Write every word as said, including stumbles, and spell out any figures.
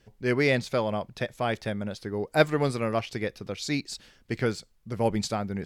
The away end's filling up, t- five, ten minutes to go. Everyone's in a rush to get to their seats because they've all been standing